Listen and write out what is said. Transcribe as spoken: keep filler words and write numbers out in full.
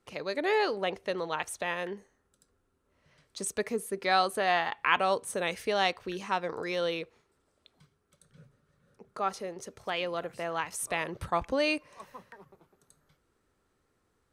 Okay, we're gonna lengthen the lifespan just because the girls are adults and I feel like we haven't really gotten to play a lot of their lifespan properly.